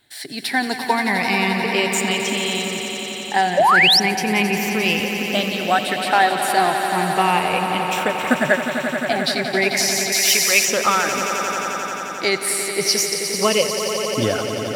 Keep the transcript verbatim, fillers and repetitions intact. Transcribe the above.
You turn the corner and it's nineteen, uh, it's like it's nineteen ninety-three, and you watch your child self run by and trip her, and she breaks, she breaks her arm. It's, it's just, what if? Yeah.